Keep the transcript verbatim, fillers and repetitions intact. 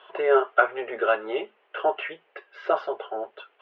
trente et un avenue du Granier, trente-huit, cinq cent trente,